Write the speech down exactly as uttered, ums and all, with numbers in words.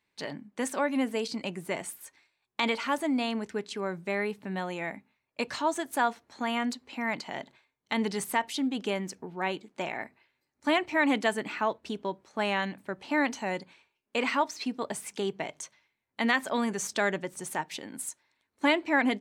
This organization exists, and it has a name with which you are very familiar. It calls itself Planned Parenthood, and the deception begins right there. Planned Parenthood doesn't help people plan for parenthood. It helps people escape it. And that's only the start of its deceptions. Planned Parenthood